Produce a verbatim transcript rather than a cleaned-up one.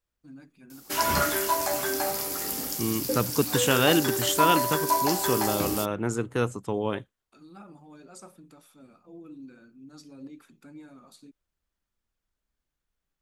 مم. طب كنت شغال بتشتغل بتاخد فلوس ولا ولا نازل كده تطوعي؟ لا، ما هو للأسف أنت في أول نزلة ليك في التانية أصلي.